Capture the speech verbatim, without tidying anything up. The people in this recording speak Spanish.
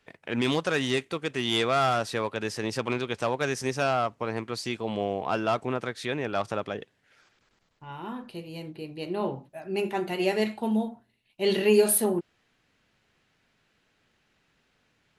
El mismo trayecto que te lleva hacia Bocas de Ceniza, poniendo que está Bocas de Ceniza, por ejemplo, así como al lado con una atracción y al lado está la playa. Ah, qué bien, bien, bien. No, me encantaría ver cómo el río se une.